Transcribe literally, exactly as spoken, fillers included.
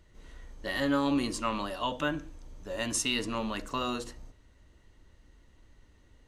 The N O means normally open. The N C is normally closed.